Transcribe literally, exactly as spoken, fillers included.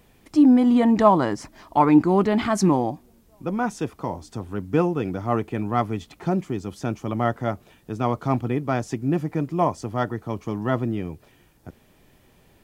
fifty million dollars. Oren Gordon has more. The massive cost of rebuilding the hurricane-ravaged countries of Central America is now accompanied by a significant loss of agricultural revenue.